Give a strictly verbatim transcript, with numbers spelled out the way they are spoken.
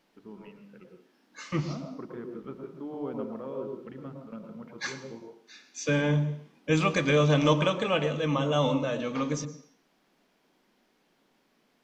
estuvo bien feliz. ¿Ah? Porque pues, estuvo enamorado de su prima durante mucho tiempo. Sí, es lo que te digo, o sea, no creo que lo haría de mala onda, yo creo que sí